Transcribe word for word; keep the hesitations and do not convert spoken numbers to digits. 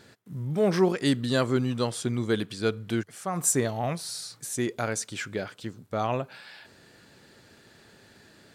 Bonjour et bienvenue dans ce nouvel épisode de Fin de séance. C'est Areski Sugar qui vous parle.